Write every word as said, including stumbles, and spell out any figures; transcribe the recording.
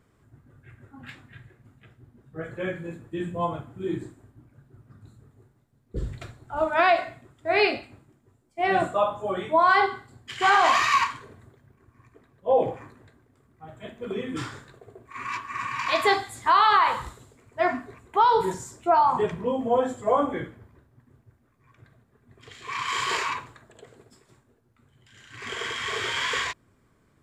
Right there, this, this moment, please. All right. Three, two, stop for it. one, go. Oh, I can't believe it. It's a tie. They're both the, strong. The blue more stronger.